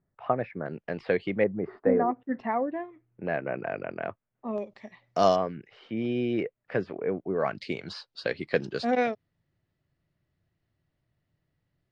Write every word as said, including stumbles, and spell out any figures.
punishment, and so he made me stay. He knocked your tower down? No, no, no, no, no. Oh, okay. Um, he, because we, we were on teams, so he couldn't just. Oh.